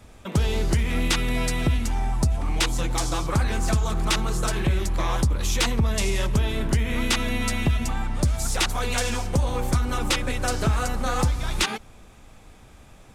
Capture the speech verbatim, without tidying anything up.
Baby, музыка добра летела к нам издалека. Прощай, моя baby, вся твоя любовь, она выпита до дна.